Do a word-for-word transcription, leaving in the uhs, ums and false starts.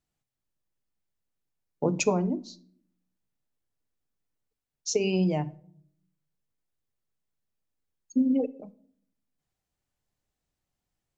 ¿Ocho años? Sí, ya. Sí,